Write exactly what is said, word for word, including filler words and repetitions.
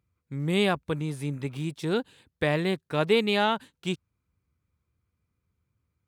में अपनी जिंदगी च पैह्‌लें कदें नेहा किश